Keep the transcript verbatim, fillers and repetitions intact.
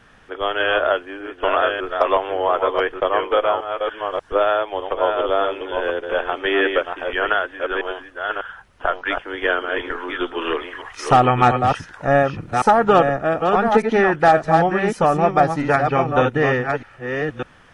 نگان عزیزتون عرض سلام و ادب و احترام دارم و متقابلا به همه بسیجیان عزیزمون تبریک میگم این روز بزرگ. سلامت سردار، آنچه که در تمام این سالها بسیج انجام داده